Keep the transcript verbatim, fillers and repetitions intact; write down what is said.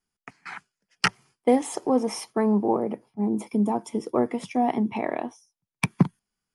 This was a springboard for him to conduct his orchestra in Paris.